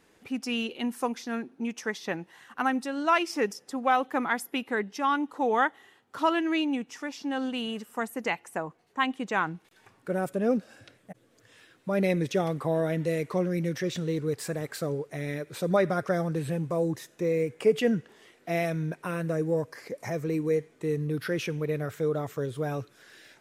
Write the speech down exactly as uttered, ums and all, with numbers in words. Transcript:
P D in functional nutrition. And I'm delighted to welcome our speaker, John Corr, Culinary Nutritional Lead for Sodexo. Thank you, John. Good afternoon. My name is John Corr. I'm the Culinary Nutrition Lead with Sodexo. Uh, so my background is in both the kitchen um, and I work heavily with the nutrition within our food offer as well.